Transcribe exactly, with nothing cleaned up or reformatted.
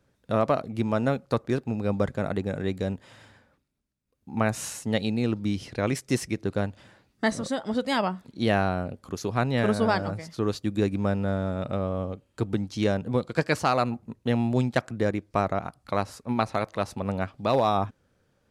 apa gimana Todd Phillips menggambarkan adegan-adegan massnya ini lebih realistis gitu kan. Mass maksudnya, maksudnya apa? Ya kerusuhannya, Kerusuhan, okay. Terus juga gimana uh, kebencian, kekesalan yang memuncak dari para kelas masyarakat kelas menengah bawah.